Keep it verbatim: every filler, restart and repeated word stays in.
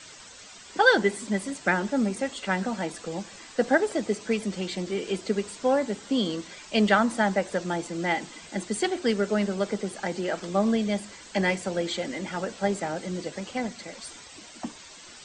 Hello, this is Missus Brown from Research Triangle High School. The purpose of this presentation is to explore the theme in John Steinbeck's Of Mice and Men, and specifically we're going to look at this idea of loneliness and isolation and how it plays out in the different characters.